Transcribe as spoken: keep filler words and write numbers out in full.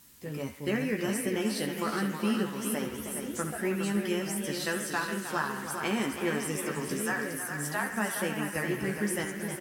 Get They're your destination for unbeatable savings. From premium gifts to show-stopping flowers and irresistible desserts. Start by saving thirty-three percent